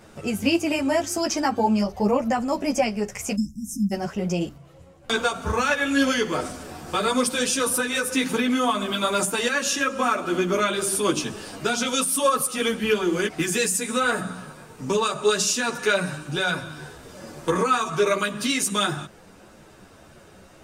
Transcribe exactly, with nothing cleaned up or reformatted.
И зрителей мэр Сочи напомнил, курорт давно притягивает к себе особенных людей. Это правильный выбор, потому что еще с советских времен именно настоящие барды выбирали Сочи. Даже Высоцкий любил его. И здесь всегда была площадка для правды, романтизма.